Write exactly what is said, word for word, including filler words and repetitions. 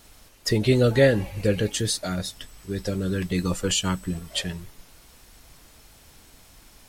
“Thinking again?” the Duchess asked, with another dig of her sharp little chin.